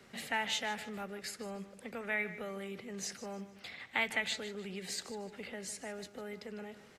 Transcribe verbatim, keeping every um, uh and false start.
A fast shaft from public school. I got very bullied in school. I had to actually leave school because I was bullied in the night.